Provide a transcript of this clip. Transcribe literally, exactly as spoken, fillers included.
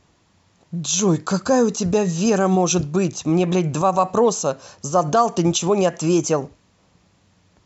джой какая у тебя вера может быть мне блядь два вопроса задал ты ничего не ответил